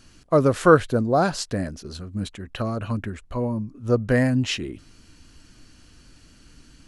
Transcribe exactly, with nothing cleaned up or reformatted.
are the first and last stanzas of Mister Todd Hunter's poem, The Banshee.